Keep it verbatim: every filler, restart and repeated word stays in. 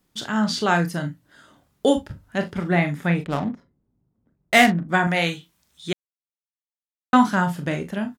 aansluiten op het probleem van je klant en waarmee jij kan gaan verbeteren.